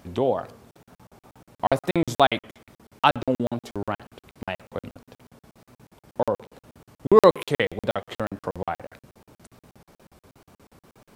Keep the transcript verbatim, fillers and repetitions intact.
door are things like, I don't want to rent my equipment, or we're okay with our current provider.